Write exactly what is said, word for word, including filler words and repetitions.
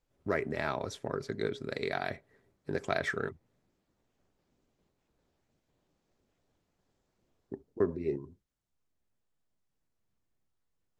right now as far as it goes with A I in the classroom. We're being